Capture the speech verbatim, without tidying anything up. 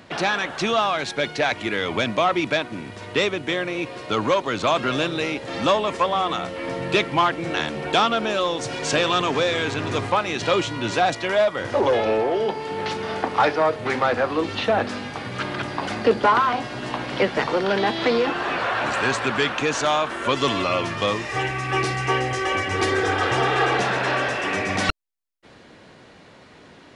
Titanic two-hour spectacular when Barbie Benton, David Birney, the Ropers Audra Lindley, Lola Falana, Dick Martin, and Donna Mills sail unawares into the funniest ocean disaster ever. Hello. I thought we might have a little chat. Goodbye. Is that little enough for you? Is this the big kiss-off for the Love Boat?